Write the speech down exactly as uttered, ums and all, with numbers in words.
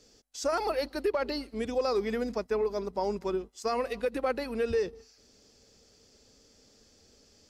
श्रावण एक गतिबाटै मृगोला रोगीले पनि पत्यावट गर्न पाउनु पर्यो। श्रावण एक गतिबाटै उनीहरूले